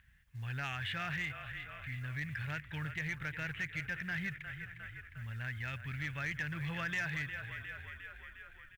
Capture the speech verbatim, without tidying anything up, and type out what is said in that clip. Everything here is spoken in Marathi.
मला आशा आहे की नवीन घरात कोणत्याही प्रकारचे कीटक नाहीत. मला यापूर्वी वाईट अनुभव आले आहेत.